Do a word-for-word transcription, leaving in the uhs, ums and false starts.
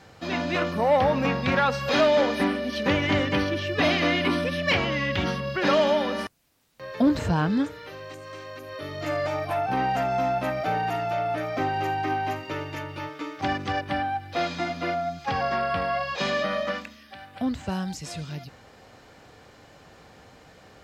Wir komm mit mir aus bloß, ich will dich, ich will dich, ich will dich bloß. Onde Femme. Onde Femme, c'est sur Radio.